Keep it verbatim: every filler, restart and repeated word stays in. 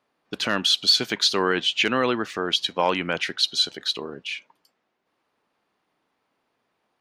The term "specific storage" generally refers to volumetric specific storage.